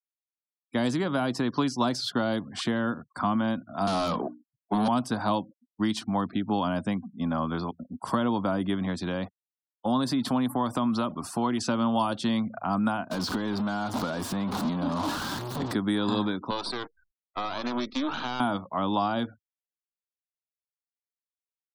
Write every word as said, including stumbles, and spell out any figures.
Guys, if you have value today, please like, subscribe, share, comment. Uh, we want to help reach more people, and I think, you know, there's incredible value given here today. Only see twenty-four thumbs up, but forty-seven watching. I'm not as great as math, but I think, you know, it could be a little bit closer. Uh, and then we do have our live